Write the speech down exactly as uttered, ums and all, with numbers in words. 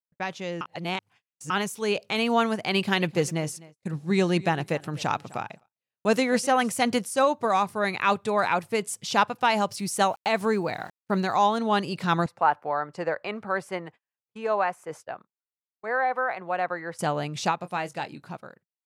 batches. Honestly, anyone with any kind of business could really benefit from Shopify. Whether you're selling scented soap or offering outdoor outfits, Shopify helps you sell everywhere, from their all-in-one e-commerce platform to their in-person P O S system. Wherever and whatever you're selling, Shopify's got you covered.